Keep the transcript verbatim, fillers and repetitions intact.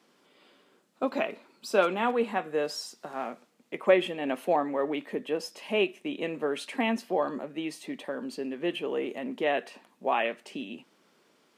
Okay, so now we have this uh, equation in a form where we could just take the inverse transform of these two terms individually and get y of t.